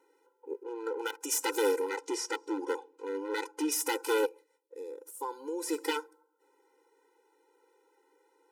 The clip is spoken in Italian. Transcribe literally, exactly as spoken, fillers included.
un, un artista vero, un artista puro, un artista che eh, fa musica